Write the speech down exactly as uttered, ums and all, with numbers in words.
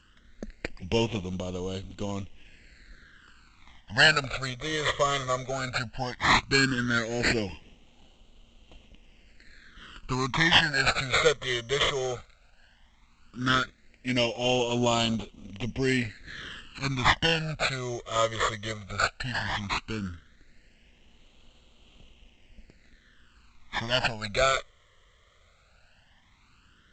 Both of them, by the way, gone. Random three D is fine, and I'm going to put spin in there also. The rotation is to set the initial, not, you know, all aligned debris, and the spin to obviously give this piece some spin. So that's what we got.